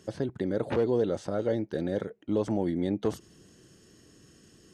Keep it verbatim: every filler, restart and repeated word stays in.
Es el primer juego de la saga en tener los movimientos